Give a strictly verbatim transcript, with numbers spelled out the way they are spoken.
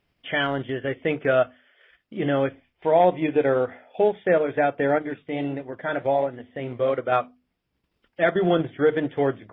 challenges. I think, uh, you know, if, for all of you that are wholesalers out there, understanding that we're kind of all in the same boat about everyone's driven towards